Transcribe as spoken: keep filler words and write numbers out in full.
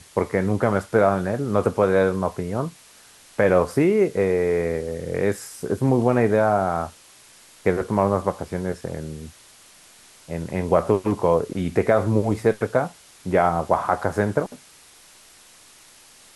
porque nunca me he esperado en él, no te podría dar una opinión, pero sí, eh, es, es muy buena idea querer tomar unas vacaciones en, en, en Huatulco y te quedas muy cerca, ya Oaxaca Centro,